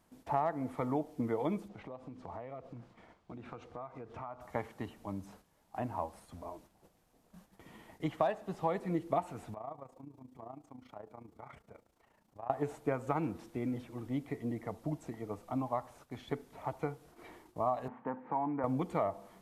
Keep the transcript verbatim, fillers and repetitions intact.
Tagen verlobten wir uns, beschlossen zu heiraten, und ich versprach ihr tatkräftig, uns ein Haus zu bauen. Ich weiß bis heute nicht, was es war, was unseren Plan zum Scheitern brachte. War es der Sand, den ich Ulrike in die Kapuze ihres Anoraks geschippt hatte? War es der Zorn der Mutter,